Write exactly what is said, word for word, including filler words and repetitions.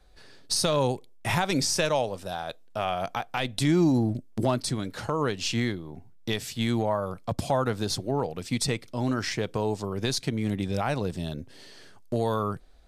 So having said all of that, uh, I, I do want to encourage you, if you are a part of this world, if you take ownership over this community that I live in, or